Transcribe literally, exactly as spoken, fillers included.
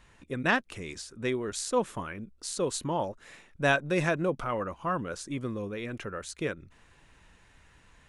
In that case, they were so fine, so small, that they had no power to harm us even though they entered our skin.